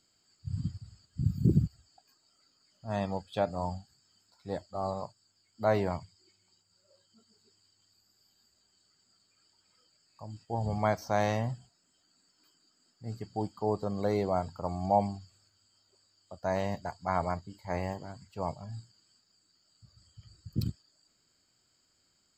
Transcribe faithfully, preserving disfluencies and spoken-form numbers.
này một trận nó liệt đó đây vào công pua một mét xe đây chỉ bùi cô tuần lê bàn cầm mông và tay đặt bà bàn pí khay bạn chọn